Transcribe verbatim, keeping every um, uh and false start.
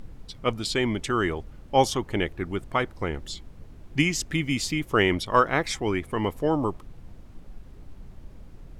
of the same material, also connected with pipe clamps. These P V C frames are actually from a former